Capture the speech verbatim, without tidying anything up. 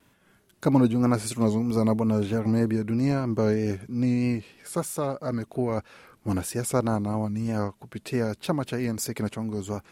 Kama unajiunga na sisi, tunazungumza na Bwana Germain Biadunia ambaye ni sasa amekuwa mwanasiasa na anawania kupitia chama cha A N C kinachoongozwa